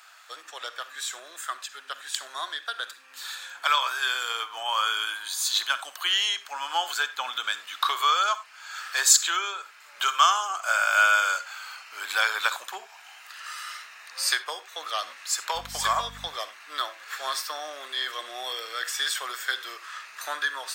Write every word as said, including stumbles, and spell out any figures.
Pour de la percussion, on fait un petit peu de percussion main, mais pas de batterie. Alors, euh, bon, euh, si j'ai bien compris, pour le moment, vous êtes dans le domaine du cover. Est-ce que demain, euh, de, la, de la compo ? C'est pas au programme. C'est pas au programme. C'est pas au programme. Non. Pour l'instant, on est vraiment euh, axé sur le fait de prendre des morceaux.